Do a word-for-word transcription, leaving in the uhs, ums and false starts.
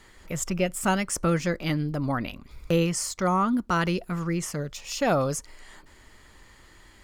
is to get sun exposure in the morning. A strong body of research shows